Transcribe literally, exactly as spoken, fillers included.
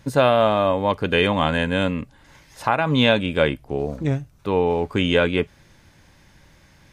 사와 그 내용 안에는 사람 이야기가 있고 예. 또 그 이야기에